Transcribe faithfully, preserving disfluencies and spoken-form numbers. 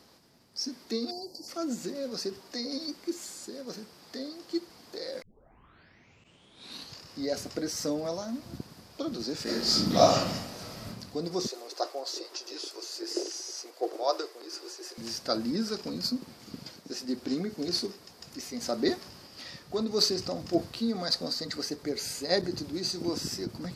Você tem que fazer, você tem que ser, você tem que ter. E essa pressão, ela produz efeitos. Quando você não está consciente disso, você se incomoda com isso, você se desestabiliza com isso, você se deprime com isso e sem saber. Quando você está um pouquinho mais consciente, você percebe tudo isso e você, como é